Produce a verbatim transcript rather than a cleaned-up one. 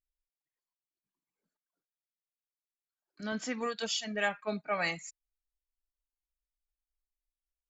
Non sei voluto scendere al compromesso.